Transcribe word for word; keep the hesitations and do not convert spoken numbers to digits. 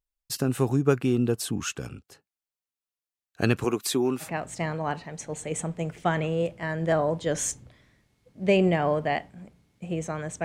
ist ein vorübergehender Zustand. Eine Produktion Outstand, a lot of times he'll say something funny and they'll just they know that he's on the spectrum.